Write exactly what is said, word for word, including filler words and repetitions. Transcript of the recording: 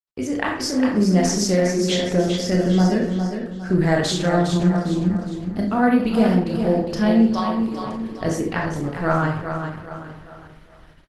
Is it absolutely necessary we should go, said the mother, who had a strong home and already began to hold tiny Poppy as the apple of her eye.